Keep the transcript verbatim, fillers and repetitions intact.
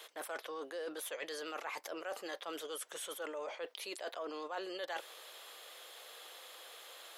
نفرت بسعود زمرح تأمرتنا توم زغزغسو زلو حتي تطاو نوبال ندار